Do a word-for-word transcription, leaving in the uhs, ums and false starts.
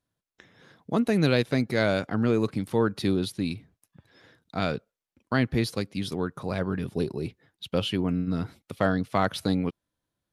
One thing that I think uh, I'm really looking forward to is the uh, Ryan Pace liked to use the word collaborative lately, especially when the the firing Fox thing was.